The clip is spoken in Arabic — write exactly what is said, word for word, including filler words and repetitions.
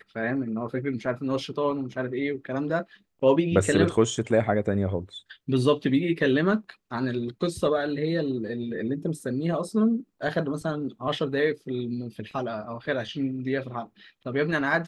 فاهم ان هو فكره مش عارف ان هو الشيطان ومش عارف ايه والكلام ده. فهو بيجي بس يكلمك بتخش تلاقي حاجة تانية خالص. بالظبط، بيجي يكلمك عن القصه بقى اللي هي ال- ال- اللي انت مستنيها اصلا، اخر مثلا عشر دقائق في الم- في الحلقه او اخر عشرين دقيقه في الحلقه. طب يا ابني انا قاعد